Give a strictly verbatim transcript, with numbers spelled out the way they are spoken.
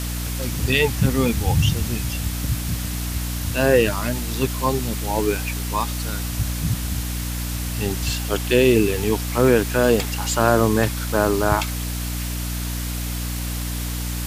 Ik ben terug box, dat is. Nee, ja, en ze kan het wel weer wachten. En het deel en je probeert krijgen, dat zijn we met wel.